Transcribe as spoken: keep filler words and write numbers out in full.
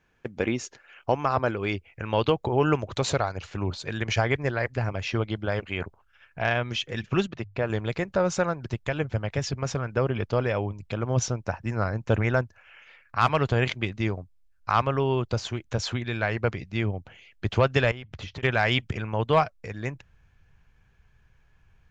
باريس. هم عملوا ايه؟ الموضوع كله مقتصر عن الفلوس. اللي مش عاجبني اللعيب ده همشيه واجيب لعيب غيره. آه مش الفلوس بتتكلم، لكن انت مثلا بتتكلم في مكاسب مثلا الدوري الايطالي، او نتكلموا مثلا تحديدا عن انتر ميلان. عملوا تاريخ بايديهم، عملوا تسويق تسويق للعيبه بايديهم. بتودي لعيب، بتشتري لعيب. الموضوع اللي انت